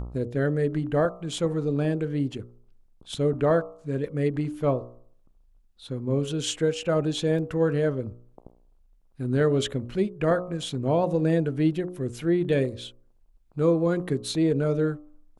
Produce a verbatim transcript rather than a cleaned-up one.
that there may be darkness over the land of Egypt, so dark that it may be felt. So Moses stretched out his hand toward heaven, and there was complete darkness in all the land of Egypt for three days. No one could see another